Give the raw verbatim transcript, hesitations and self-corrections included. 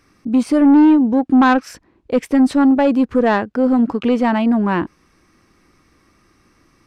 बिसोरनि bookmarks extension बायदिफोरा गोहोम खोख्लैजानाय नङा।